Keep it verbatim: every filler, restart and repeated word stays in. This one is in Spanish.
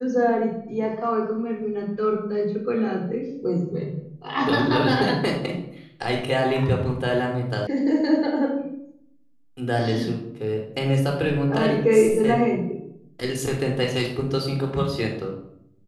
O sea, y, y acabo de comerme una torta de chocolate, pues bueno. Lol, lol. Ahí queda limpio a punta de la mitad. Dale, súper. En esta A pregunta ver el, qué dice la set- gente. el setenta y seis punto cinco por ciento